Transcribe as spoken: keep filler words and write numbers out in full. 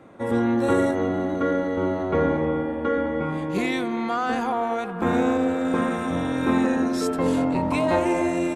And then hear my heart burst again.